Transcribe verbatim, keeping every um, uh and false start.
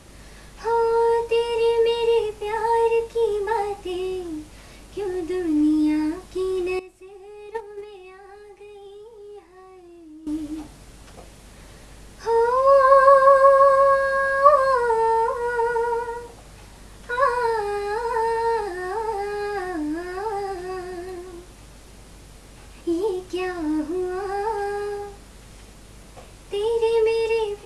हाँ तेरे मेरे प्यार की बातें क्यों दुनिया की नजरों में आ गई है। हाँ ये क्या हुआ, तेरे मेरे